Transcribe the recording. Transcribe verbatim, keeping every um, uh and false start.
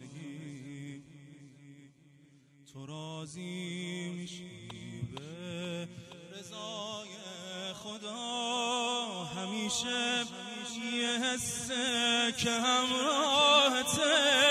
تو راضی میشی به رضای خدا، همیشه یه حسه که همراهته.